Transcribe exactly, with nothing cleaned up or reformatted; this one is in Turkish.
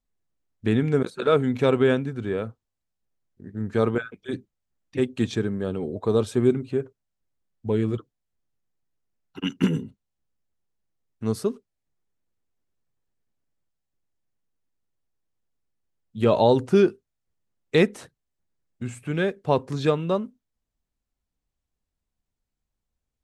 Benim de mesela Hünkar Beğendi'dir ya. Hünkar Beğendi tek geçerim yani. O kadar severim ki. Bayılırım. Nasıl? Ya altı et, üstüne patlıcandan